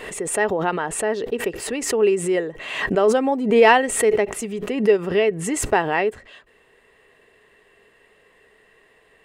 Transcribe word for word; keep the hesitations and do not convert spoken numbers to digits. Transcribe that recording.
nécessaires au ramassage effectué sur les îles. Dans un monde idéal, cette activité devrait disparaître